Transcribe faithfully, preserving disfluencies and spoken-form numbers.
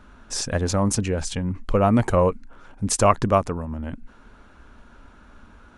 at his own suggestion, put on the coat and stalked about the ruminant.